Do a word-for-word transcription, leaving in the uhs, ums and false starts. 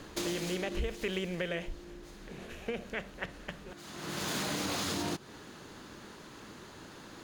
ทีมนี้แม่เทพศิรินไปเลย